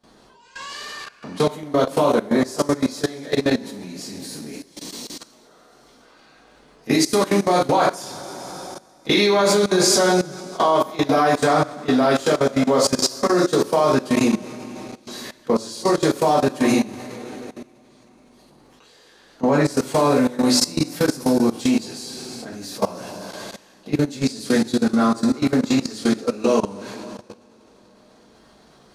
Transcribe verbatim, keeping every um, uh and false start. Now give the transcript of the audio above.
I'm talking about following. There's somebody saying amen to me, it seems to me. He's talking about what? He wasn't the son of Elijah, Elisha, but he was a spiritual father to him. He was a spiritual father to him. And what is the father? And we see it first of all with Jesus and his father. Even Jesus went to the mountain. Even Jesus went alone.